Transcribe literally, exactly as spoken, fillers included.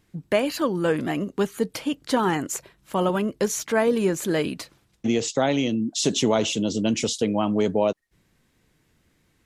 Battle looming with the tech giants following Australia's lead. The Australian situation is an interesting one whereby